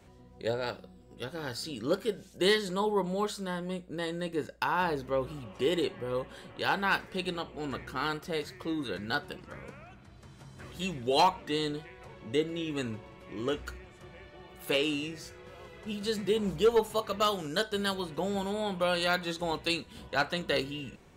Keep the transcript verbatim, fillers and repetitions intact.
Y'all got, y'all gotta see. Look at, there's no remorse in that, that nigga's eyes, bro. He did it, bro. Y'all not picking up on the context clues or nothing, bro. He walked in, didn't even look phased. He just didn't give a fuck about nothing that was going on, bro. Y'all just gonna think, y'all think that he